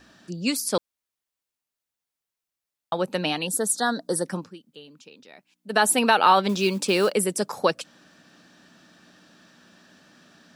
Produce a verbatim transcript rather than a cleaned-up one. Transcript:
used to with the Manny system is a complete game changer. The best thing about Olive and June too is it's a quick